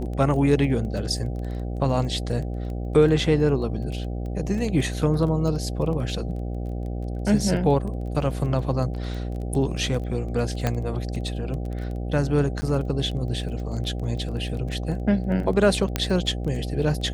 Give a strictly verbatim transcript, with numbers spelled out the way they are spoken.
bana uyarı göndersin falan işte. Böyle şeyler olabilir. Ya dediğim gibi işte son zamanlarda spora başladım. İşte spor tarafında falan bu şey yapıyorum. Biraz kendime vakit geçiriyorum. Biraz böyle kız arkadaşımla dışarı falan çıkmaya çalışıyorum işte. Hı hı. O biraz çok dışarı çıkmıyor işte. Biraz çık